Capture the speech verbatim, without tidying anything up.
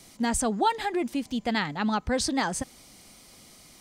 Nasa one hundred fifty tanan ang mga personnel sa